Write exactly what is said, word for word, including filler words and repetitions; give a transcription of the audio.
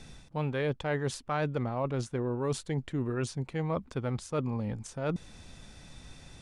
One day a tiger spied them out as they were roasting tubers and came up to them suddenly and said,